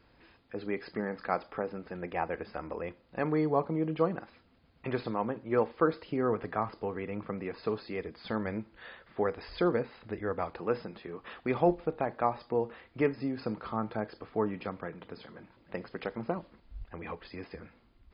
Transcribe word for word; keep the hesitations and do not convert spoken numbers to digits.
as we experience God's presence in the gathered assembly, and we welcome you to join us. In just a moment, you'll first hear with a gospel reading from the associated sermon for the service that you're about to listen to. We hope that that gospel gives you some context before you jump right into the sermon. Thanks for checking us out, and we hope to see you soon.